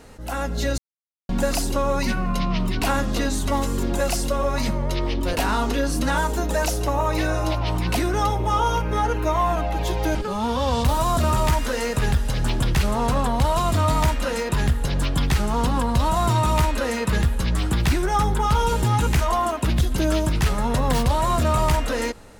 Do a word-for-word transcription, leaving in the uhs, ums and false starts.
I just want the best for you. I just want the best for you. But I'm just not the best for you. You don't want what I'm gonna put you through. Oh, no, baby. Oh, no, baby. Oh, baby. You don't want what I'm gonna put you through. Oh, no, baby.